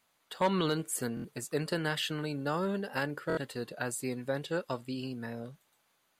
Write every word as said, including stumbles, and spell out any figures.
Tomlinson is internationally known and credited as the inventor of the email.